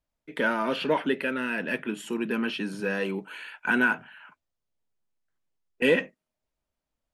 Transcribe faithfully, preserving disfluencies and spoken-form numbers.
اشرح لك انا الاكل السوري ده ماشي ازاي. وانا ايه